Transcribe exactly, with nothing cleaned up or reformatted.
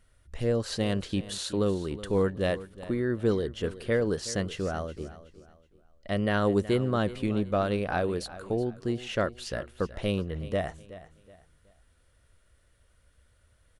Pale sand heaps slowly toward that queer village of careless sensuality. And now within my puny body I was coldly sharp-set for pain and death.